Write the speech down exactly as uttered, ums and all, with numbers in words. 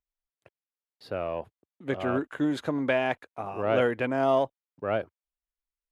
So Victor uh, Cruz coming back, uh, right. Larry Donnell. Right.